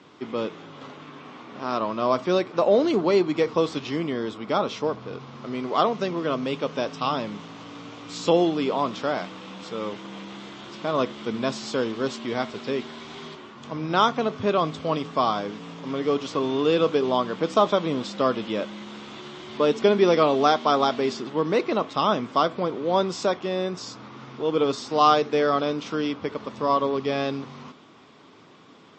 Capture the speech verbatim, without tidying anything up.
but I don't know. I feel like the only way we get close to Junior is we got a short pit. I mean, I don't think we're going to make up that time solely on track. So it's kind of like the necessary risk you have to take. I'm not going to pit on twenty-five. I'm going to go just a little bit longer. Pit stops haven't even started yet. But it's going to be like on a lap-by-lap basis. We're making up time. five point one seconds. A little bit of a slide there on entry. Pick up the throttle again.